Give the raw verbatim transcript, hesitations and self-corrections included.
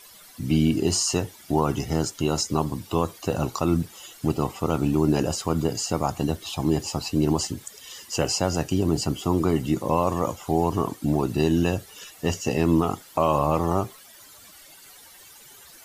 بي اس وجهاز قياس نبضات القلب متوفرة باللون الأسود سبعة آلاف وتسعمائة وتسعة وتسعين جنيه مصري. سعر ساعة ذكية من سامسونج جي ار أربعة موديل اس ام ار